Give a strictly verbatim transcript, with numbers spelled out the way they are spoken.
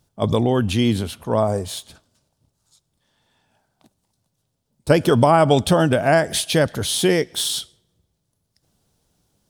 of the Lord Jesus Christ. Take your Bible, turn to Acts chapter six.